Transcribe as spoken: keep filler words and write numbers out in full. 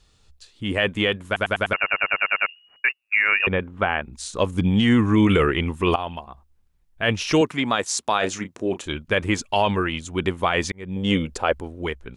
He had the adv in advance of the new ruler in Vlama, and shortly my spies reported that his armories were devising a new type of weapon.